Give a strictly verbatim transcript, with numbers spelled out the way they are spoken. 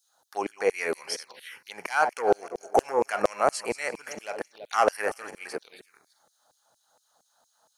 πολύ περίεργο. Γενικά το κόμμα κανόνας είναι μην τους μιλάτε. Α, δεν χρειάζεται να μιλήσετε.